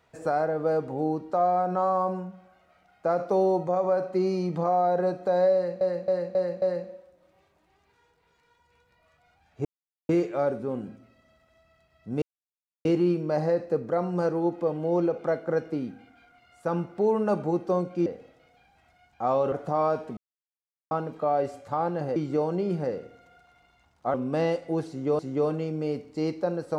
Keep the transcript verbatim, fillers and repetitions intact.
सर्वभूतानां ततो भवति भारत। हे अर्जुन, मेरी महत ब्रह्म रूप मूल प्रकृति संपूर्ण भूतों की और अर्थात ज्ञान का स्थान है, योनि है, और मैं उस योनि में चेतन